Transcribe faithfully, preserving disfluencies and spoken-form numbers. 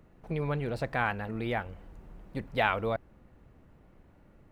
นี่มันอยู่ราชการนะรู้หรือยังหยุดยาวด้วย